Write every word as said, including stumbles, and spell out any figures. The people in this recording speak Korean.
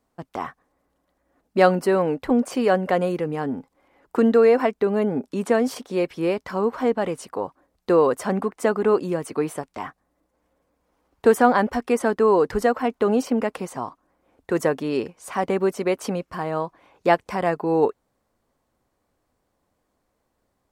었다. 명종 통치 연간에 이르면 군도의 활동은 이전 시기에 비해 더욱 활발해지고 또 전국적으로 이어지고 있었다. 도성 안팎에서도 도적 활동이 심각해서 도적이 사대부 집에 침입하여 약탈하고